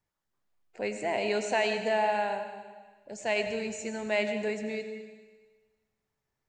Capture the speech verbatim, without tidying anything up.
Pois é, e eu saí da, eu saí do ensino médio em dois mil.